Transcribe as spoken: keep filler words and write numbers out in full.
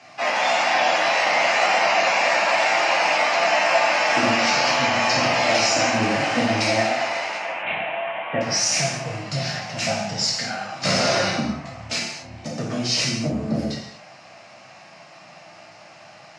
There was something different about this girl. The way she moved.